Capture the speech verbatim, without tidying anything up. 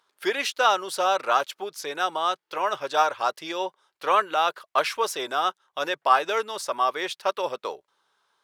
ફિરિશ્તા અનુસાર રાજપૂત સેનામાં ત્રણ હજાર હાથીઓ, ત્રણ લાખ અશ્વસેના અને પાયદળનો સમાવેશ થતો હતો.